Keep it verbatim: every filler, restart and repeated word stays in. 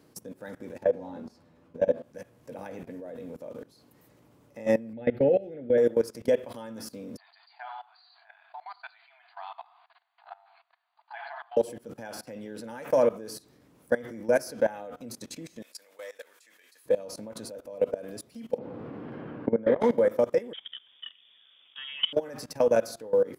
than, frankly, the headlines that, that, that I had been writing with others. And my goal, in a way, was to get behind the scenes. Almost as a human drama. I covered Wall Street for the past ten years, and I thought of this, frankly, less about institutions in a way that were too big to fail, so much as I thought about it as people who, in their own way, thought they were. I wanted to tell that story